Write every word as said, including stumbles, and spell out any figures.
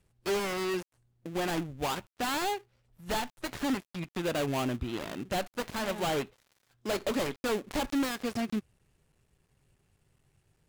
is when I watch that, that's the kind of future that I want to be in. That's the kind of, like, like, okay, so Captain America's nineteen